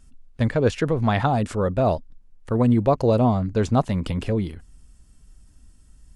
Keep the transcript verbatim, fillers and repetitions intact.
Then cut a strip of my hide for a belt, for when you buckle it on, there's nothing can kill you.